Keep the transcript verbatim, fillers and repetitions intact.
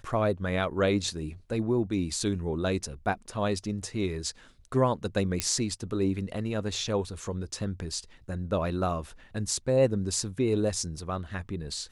Pride may outrage thee, they will be, sooner or later, baptized in tears. Grant that they may cease to believe in any other shelter from the tempest than thy love, and spare them the severe lessons of unhappiness.